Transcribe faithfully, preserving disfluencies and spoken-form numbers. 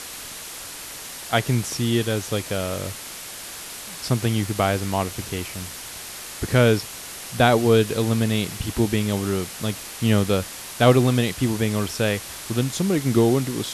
I can see it as like a something you could buy as a modification, because that would eliminate people being able to, like, you know, the that would eliminate people being able to say, well, then somebody can go into a